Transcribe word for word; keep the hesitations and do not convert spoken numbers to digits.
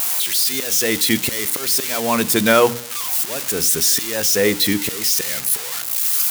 For C S A two K, first thing I wanted to know, what does the C S A two K stand for?